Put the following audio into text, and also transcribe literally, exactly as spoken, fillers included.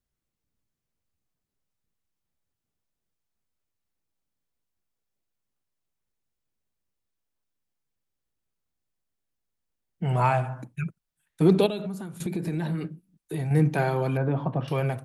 معاك. طب انت إيه رايك مثلا في فكره ان احنا، ان انت، ولا ده خطر شويه انك